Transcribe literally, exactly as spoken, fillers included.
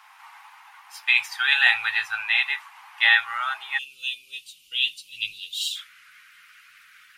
Speaks three languages: a native Cameroonian language, French, and English.